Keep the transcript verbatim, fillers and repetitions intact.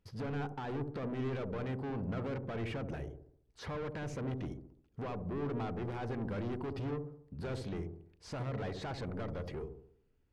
जना आयुक्त मिलेर बनेको नगर परिषदलाई छवटा समिति वा बोर्डमा विभाजन गरिएको थियो, जसले शहरलाई शासन गर्दथ्यो।